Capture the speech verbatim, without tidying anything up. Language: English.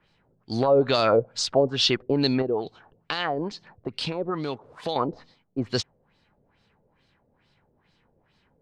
logo sponsorship in the middle, and the Canberra Milk font is the